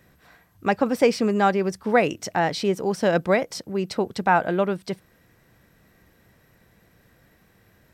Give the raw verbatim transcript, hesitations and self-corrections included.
My conversation with Nadia was great. Uh, she is also a Brit. We talked about a lot of different